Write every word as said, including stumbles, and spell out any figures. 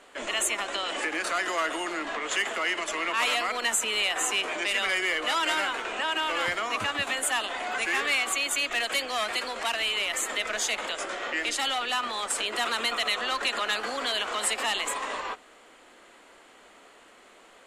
Gracias a todos. ¿Tenés algo, algún proyecto ahí más o menos? Hay para algunas armar? Ideas, sí. Pero... la idea. No, no, no, no, no, no, no. Déjame pensar. Déjame, sí, sí, sí, pero tengo, tengo un par de ideas, de proyectos. Bien. Que ya lo hablamos internamente en el bloque con alguno de los concejales.